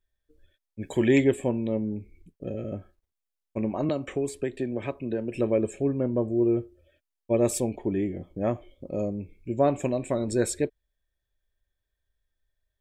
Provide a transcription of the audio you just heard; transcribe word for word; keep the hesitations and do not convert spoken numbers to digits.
ein Kollege von einem, äh, von einem anderen Prospect, den wir hatten, der mittlerweile Full-Member wurde, war das so ein Kollege. Ja? Ähm, wir waren von Anfang an sehr skeptisch.